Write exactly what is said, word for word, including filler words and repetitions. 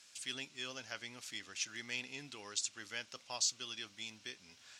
feeling ill and having a fever should remain indoors to prevent the possibility of being bitten,